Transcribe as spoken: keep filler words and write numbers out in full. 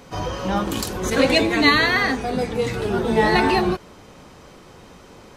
No. Lalagyan mo na. Lalagyan mo.